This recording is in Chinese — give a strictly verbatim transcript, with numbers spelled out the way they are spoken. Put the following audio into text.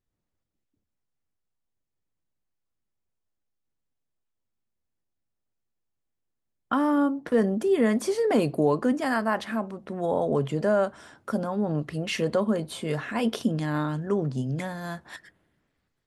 啊，本地人其实美国跟加拿大差不多，我觉得可能我们平时都会去 hiking 啊、露营啊，